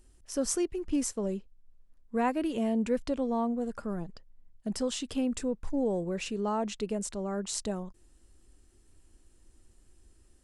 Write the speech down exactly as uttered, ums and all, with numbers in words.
So sleeping peacefully, Raggedy Ann drifted along with the current until she came to a pool where she lodged against a large stone.